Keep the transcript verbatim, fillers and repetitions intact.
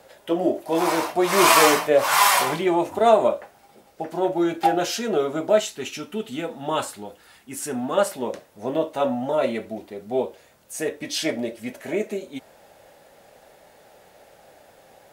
Тому, коли ви поюзаєте вліво-вправо, попробуєте на шину, і ви бачите, що тут є масло. І це масло, воно там має бути, бо це підшипник відкритий.